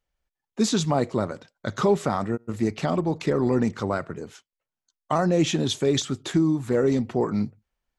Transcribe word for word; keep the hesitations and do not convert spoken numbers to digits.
This is Mike Levitt, a co-founder of the Accountable Care Learning Collaborative. Our nation is faced with two very important